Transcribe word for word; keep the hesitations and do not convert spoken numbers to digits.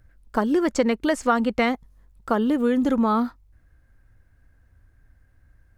கல்லு வச்ச நெக்லஸ் வாங்கிட்டேன். கல்லு விழுந்துருமா?